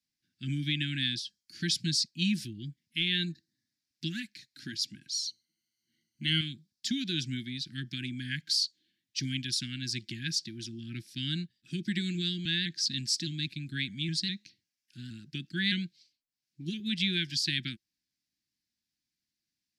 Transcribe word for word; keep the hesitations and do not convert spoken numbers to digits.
a movie known as Christmas Evil and Black Christmas. Now, two of those movies, our buddy Max joined us on as a guest. It was a lot of fun. Hope you're doing well, Max, and still making great music. Uh, but Graham, what would you have to say about